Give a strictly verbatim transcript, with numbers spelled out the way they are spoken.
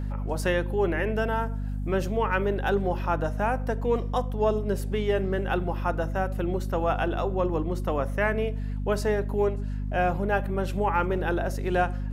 وسيكون عندنا مجموعة من المحادثات تكون أطول نسبيا من المحادثات في المستوى الأول والمستوى الثاني، وسيكون هناك مجموعة من الأسئلة